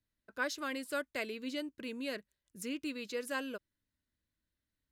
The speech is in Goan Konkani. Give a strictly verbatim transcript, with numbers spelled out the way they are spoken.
आकाशवाणीचो टॅलिव्हिजन प्रिमियर झी टीव्हीचेर जाल्लो.